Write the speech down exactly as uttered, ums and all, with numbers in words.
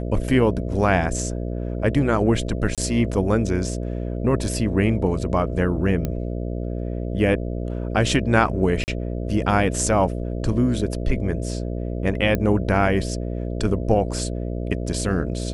a field glass. I do not wish to perceive the lenses, nor to see rainbows about their rim. Yet, I should not wish the eye itself to lose its pigments, and add no dyes to the bulks it discerns.